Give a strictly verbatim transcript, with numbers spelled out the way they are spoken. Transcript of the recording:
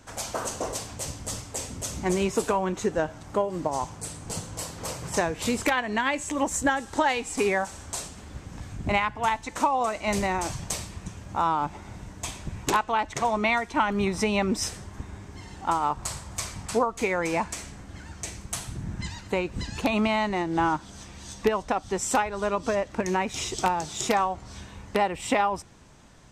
And these will go into the golden ball. So she's got a nice little snug place here in Apalachicola in the uh, Apalachicola Maritime Museum's uh, work area. They came in and uh, built up this site a little bit, put a nice uh, shell, bed of shells.